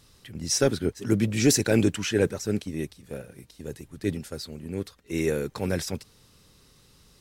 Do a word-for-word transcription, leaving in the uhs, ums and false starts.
tu me dises ça, parce que le but du jeu, c'est quand même de toucher la personne qui, qui, va, qui va t'écouter d'une façon ou d'une autre. Et euh, quand on a le sentiment